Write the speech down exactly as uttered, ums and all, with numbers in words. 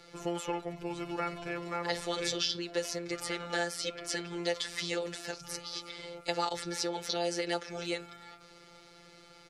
Alfonso schrieb es im Dezember siebzehnhundertvierundvierzig. Er war auf Missionsreise in Apulien.